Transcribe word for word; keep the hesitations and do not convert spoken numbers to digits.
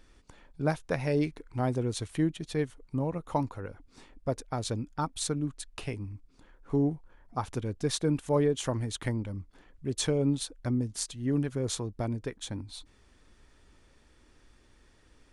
left The Hague neither as a fugitive nor a conqueror, but as an absolute king, who, after a distant voyage from his kingdom, returns amidst universal benedictions.